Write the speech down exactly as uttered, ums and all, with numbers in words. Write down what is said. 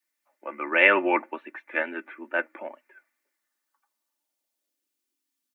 when the railroad was extended to that point.